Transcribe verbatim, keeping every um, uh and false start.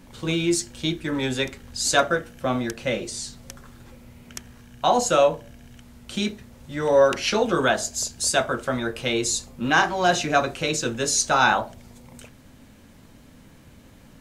Please keep your music separate from your case. Also, keep your shoulder rests separate from your case, not unless you have a case of this style.